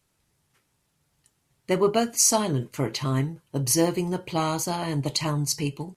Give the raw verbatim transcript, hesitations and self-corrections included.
They were both silent for a time, observing the plaza and the townspeople.